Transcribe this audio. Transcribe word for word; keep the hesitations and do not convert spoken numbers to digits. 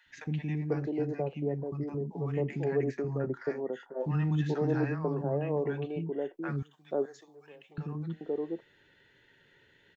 सबके लिए भी बात किया था कि मेरे को मतलब ओवर ईटिंग का एडिक्शन हो रखा है। उन्होंने मुझे समझाया और उन्होंने बोला कि अगर तुम ऐसे ओवर ईटिंग करोगे